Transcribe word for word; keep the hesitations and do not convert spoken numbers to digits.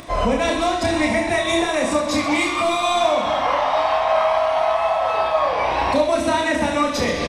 Buenas noches, mi gente linda de Xochimilco. ¿Cómo están esta noche?